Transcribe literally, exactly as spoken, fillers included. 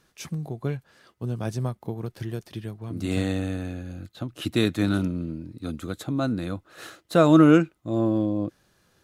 춤곡을 오늘 마지막 곡으로 들려드리려고 합니다. 예, 참 기대되는 연주가 참 많네요. 자, 오늘 어,